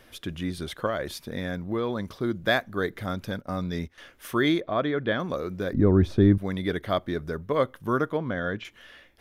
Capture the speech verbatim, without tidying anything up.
to Jesus Christ. And we'll include that great content on the free audio download that you'll receive when you get a copy of their book, Vertical Marriage,